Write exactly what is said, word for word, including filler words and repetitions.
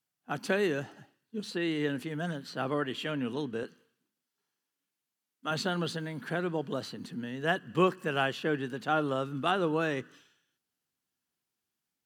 I tell you, you'll see in a few minutes, I've already shown you a little bit. My son was an incredible blessing to me. That book that I showed you the title of, and by the way,